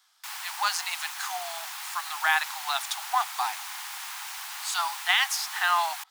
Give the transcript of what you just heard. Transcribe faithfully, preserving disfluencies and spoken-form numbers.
it wasn't even cool from the radical left to want Biden. So that's how